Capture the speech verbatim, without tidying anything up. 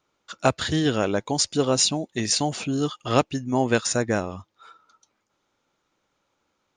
apprirent la conspiration et s'enfuirent rapidement vers Sagar.